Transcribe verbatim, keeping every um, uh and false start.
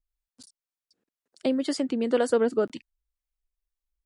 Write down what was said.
Hay mucho sentimiento en las obras góticas.